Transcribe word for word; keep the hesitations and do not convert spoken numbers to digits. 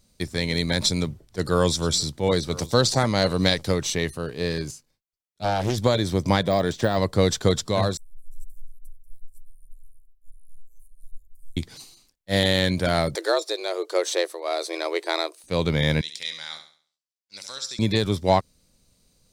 thing, and he mentioned the the girls versus boys. But the first time I ever met Coach Schaefer is uh, he's buddies with my daughter's travel coach, Coach Garza. And uh, the girls didn't know who Coach Schaefer was. You know, we kind of filled him in, and he came out. And the first thing he did was walk